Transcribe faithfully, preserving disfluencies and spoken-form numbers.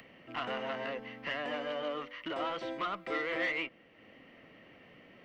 I have lost my brain.